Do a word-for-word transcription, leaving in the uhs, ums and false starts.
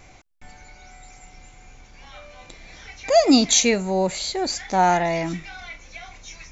да ничего все старое